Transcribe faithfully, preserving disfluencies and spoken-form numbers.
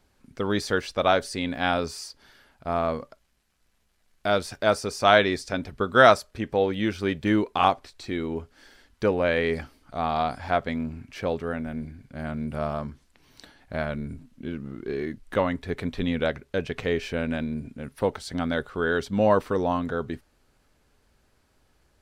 the research that I've seen, as uh, as as societies tend to progress, people usually do opt to delay uh, having children and and um, and going to continued ed- education and, and focusing on their careers more for longer. Be-